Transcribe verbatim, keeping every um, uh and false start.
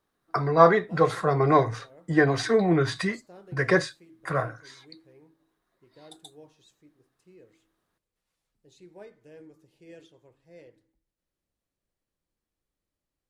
amb l'hàbit dels framenors i en el seu monestir d'aquests frares.